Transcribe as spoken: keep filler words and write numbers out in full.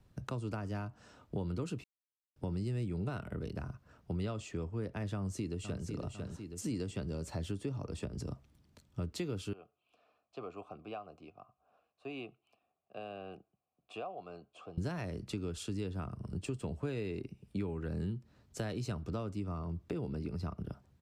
告诉大家，我们都是我们因为勇敢而伟大，我们要学会爱上自己的选择，自己的选择才是最好的选择。呃，这个是这本书很不一样的地方。所以，呃，只要我们存在这个世界上，就总会有人在意想不到的地方被我们影响着。